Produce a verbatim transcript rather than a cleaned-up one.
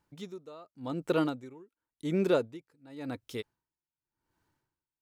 ಮುಗಿದುದ ಮಂತ್ರಣದಿರುಳ್ Indra ದಿಕ್ ನಯನಕ್ಕೆ